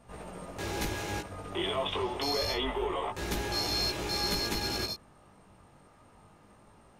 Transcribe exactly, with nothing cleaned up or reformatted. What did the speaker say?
Il nostro U due è in volo.